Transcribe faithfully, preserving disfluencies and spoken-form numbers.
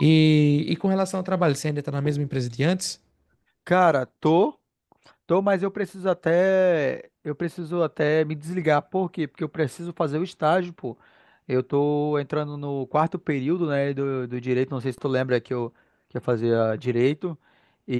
E, e com relação ao trabalho, você ainda está na mesma empresa de antes? Cara, tô, tô, mas eu preciso até, eu preciso até me desligar. Por quê? Porque eu preciso fazer o estágio, pô. Eu tô entrando no quarto período, né, do, do direito. Não sei se tu lembra que eu, que eu fazia direito.